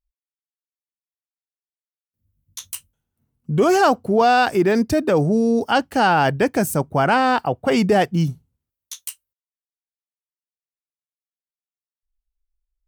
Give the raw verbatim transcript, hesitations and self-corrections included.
Doya kuwa idan ta dahu aka daka sakwara akwai daɗi.